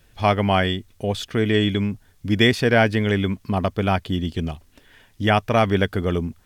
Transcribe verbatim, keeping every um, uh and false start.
ഭാഗമായി ഓസ്ട്രേലിയയിലും വിദേശ രാജ്യങ്ങളിലും നടപ്പിലാക്കിയിരിക്കുന്ന യാത്രാവിലക്കുകളും